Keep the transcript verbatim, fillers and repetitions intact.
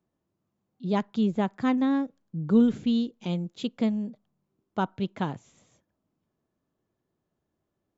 Yakizakana Kulfi and Chicken Paprikas